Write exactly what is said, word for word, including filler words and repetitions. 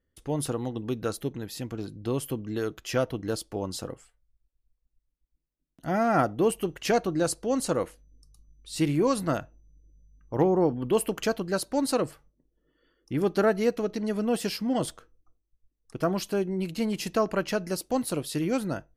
Спонсоры могут быть доступны всем. Доступ для, к чату для спонсоров. А, доступ к чату для спонсоров? Серьезно? Ро-ро, доступ к чату для спонсоров? И вот ради этого ты мне выносишь мозг? Потому что нигде не читал про чат для спонсоров? Серьезно?